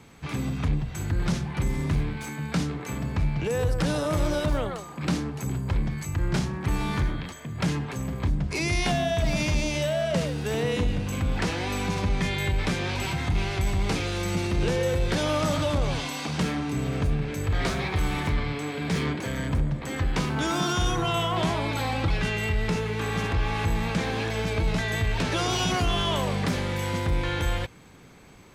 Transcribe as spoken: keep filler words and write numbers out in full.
Let's do the room. Yeah, yeah, babe. Let's do the room. Do the wrong. Do the wrong.